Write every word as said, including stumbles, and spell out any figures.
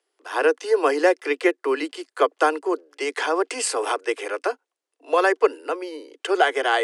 भारतीय महिला क्रिकेट टोलीकी कप्तानको देखावटी स्वभाव देखेर त मलाई पो नमिठो लागेर आयो।